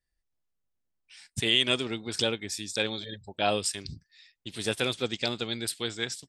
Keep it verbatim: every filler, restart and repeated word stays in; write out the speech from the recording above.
Sí, no te preocupes, claro que sí, estaremos bien enfocados en, y pues ya estaremos platicando también después de esto